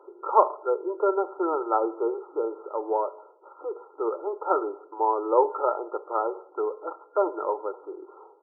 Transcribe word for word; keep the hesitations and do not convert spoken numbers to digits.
because the Internationalization Award seeks to encourage more local enterprise to expand overseas.